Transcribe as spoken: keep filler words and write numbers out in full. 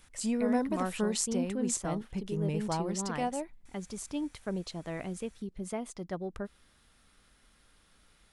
Do you Eric remember Marshall the first day we spent picking Mayflowers together? As distinct from each other as if he possessed a double per-